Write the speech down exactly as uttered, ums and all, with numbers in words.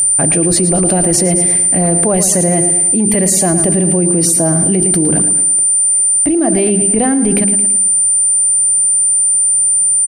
Così valutate se eh, può essere interessante per voi questa lettura. Prima dei grandi